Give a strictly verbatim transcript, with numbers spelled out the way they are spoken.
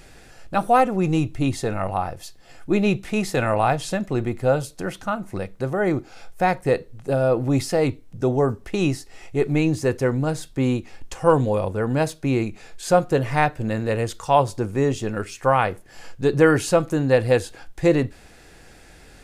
Now, why do we need peace in our lives? We need peace in our lives simply because there's conflict. The very fact that uh, we say the word peace, it means that there must be turmoil. There must be a, something happening that has caused division or strife. That there is something that has pitted